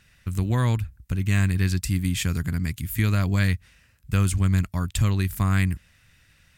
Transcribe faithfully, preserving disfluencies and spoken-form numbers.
of the world. But again, it is a T V show. They're going to make you feel that way. Those women are totally fine.